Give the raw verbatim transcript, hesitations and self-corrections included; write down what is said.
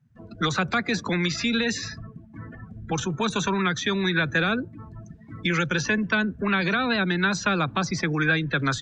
Los ataques con misiles, por supuesto, son una acción unilateral y representan una grave amenaza a la paz y seguridad internacional.